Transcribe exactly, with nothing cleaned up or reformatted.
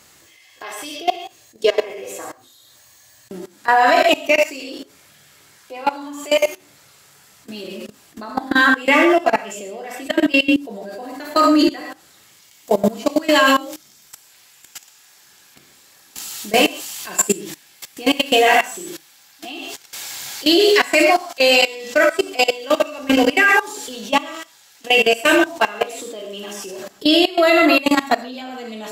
Así que ya regresamos. A la vez que esté así, ¿qué vamos a hacer? Miren, vamos a mirarlo para que se dore así también, como que con esta formita, con mucho cuidado. ¿Ven? Así. Tiene que quedar así. ¿eh? Y hacemos el próximo, el otro también lo miramos y ya regresamos para ver su terminación. Y bueno, miren, hasta aquí ya la terminación.